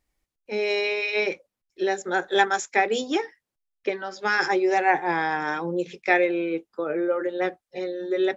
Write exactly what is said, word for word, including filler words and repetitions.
Eh, las, la mascarilla, que nos va a ayudar a, a unificar el color en la, en la